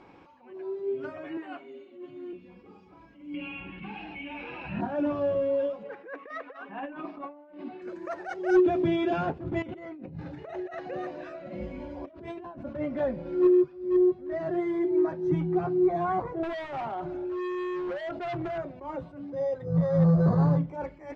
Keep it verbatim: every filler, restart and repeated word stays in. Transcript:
Hello hello कबीरा speaking कबीरा speaking मेरी मच्छी का क्या हुआ? तो मैं मस्त तेल के फ्राई करके